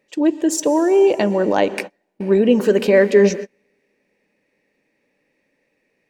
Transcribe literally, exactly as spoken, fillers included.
with the story and we're like rooting for the characters